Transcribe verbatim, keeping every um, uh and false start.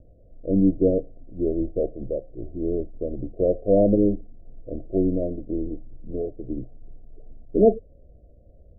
and you don't really self-conductor. Here it's going to be twelve kilometers and forty-nine degrees north of east. The next